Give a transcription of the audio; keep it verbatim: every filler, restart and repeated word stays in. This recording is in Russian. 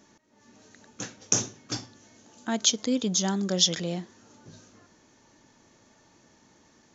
а четыре джанга желе